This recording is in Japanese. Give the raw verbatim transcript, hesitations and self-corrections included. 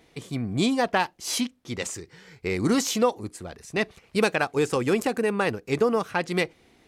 新潟漆器です、えー、漆の器ですね。今からおよそよんひゃくねんまえの江戸の初め、